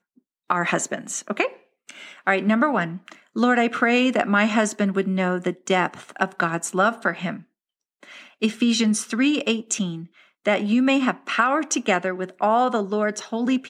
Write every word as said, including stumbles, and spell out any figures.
our husbands, okay? All right, number one, Lord, I pray that my husband would know the depth of God's love for him. Ephesians three eighteen, that you may have power together with all the Lord's holy